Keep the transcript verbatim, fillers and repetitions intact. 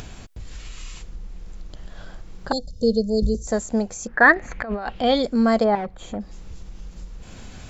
как переводится с мексиканского эль мариачи